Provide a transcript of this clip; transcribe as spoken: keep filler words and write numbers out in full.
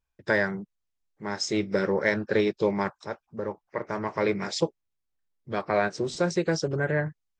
Kita yang masih baru entry itu market, baru pertama kali masuk, bakalan susah sih Kak sebenarnya.